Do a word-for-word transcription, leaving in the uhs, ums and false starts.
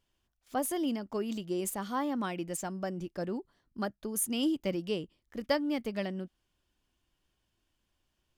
ಫಸಲಿನ ಕೊಯ್ಲಿಗೆ ಸಹಾಯ ಮಾಡಿದ ಸಂಬಂಧಿಕರು ಮತ್ತು ಸ್ನೇಹಿತರಿಗೆ ಕೃತಜ್ಞತೆಗಳನ್ನು